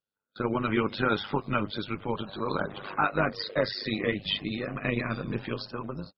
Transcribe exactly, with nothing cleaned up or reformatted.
So one of your terse footnotes is reported to allege. Uh, that's S C H E M A, Adam, if you're still with us.